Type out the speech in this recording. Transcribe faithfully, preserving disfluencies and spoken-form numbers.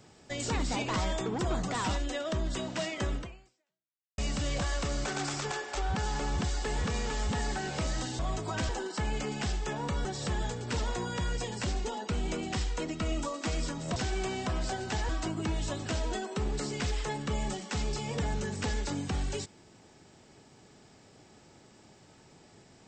下载版无广告。